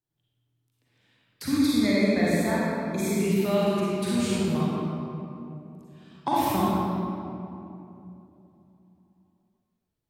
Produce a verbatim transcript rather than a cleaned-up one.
Toute une année passa et ses efforts étaient toujours vains. Enfin,